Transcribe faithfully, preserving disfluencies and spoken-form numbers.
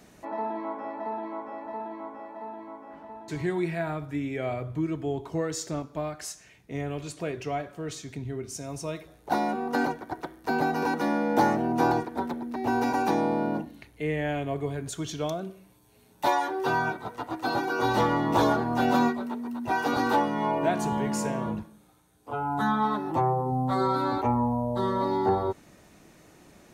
So here we have the uh, bootable chorus stump box, and I'll just play it dry at first so you can hear what it sounds like. And I'll go ahead and switch it on. That's a big sound.